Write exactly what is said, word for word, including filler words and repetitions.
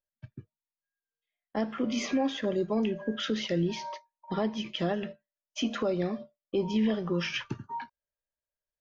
(Applaudissements sur les bancs du groupe socialiste, radical, citoyen et divers gauche.